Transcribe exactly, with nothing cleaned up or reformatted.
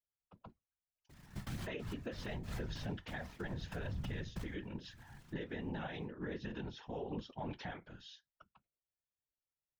eighty percent of Saint Catherine's first-year students live in nine residence halls on campus.